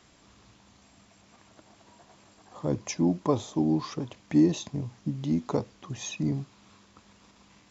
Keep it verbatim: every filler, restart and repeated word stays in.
хочу послушать песню дико тусим